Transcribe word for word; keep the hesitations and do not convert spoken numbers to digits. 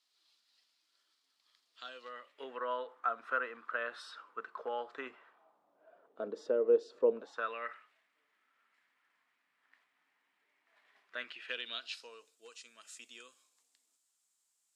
However, overall, I'm very impressed with the quality and the service from the seller. Thank you very much for watching my video.